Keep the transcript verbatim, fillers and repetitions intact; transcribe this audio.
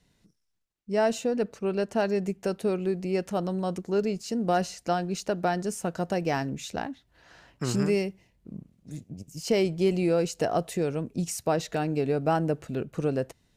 Ya şöyle proletarya diktatörlüğü diye tanımladıkları için başlangıçta bence sakata gelmişler. Hı hı. Şimdi şey geliyor işte atıyorum X başkan geliyor ben de proletarya